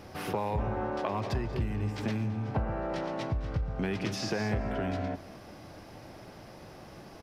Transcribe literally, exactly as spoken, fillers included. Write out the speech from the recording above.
Fall, I'll take anything, make it saccharine.